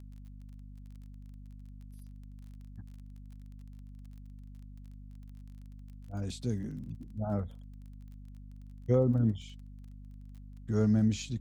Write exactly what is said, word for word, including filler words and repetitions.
Yani işte yani görmemiş, görmemişlik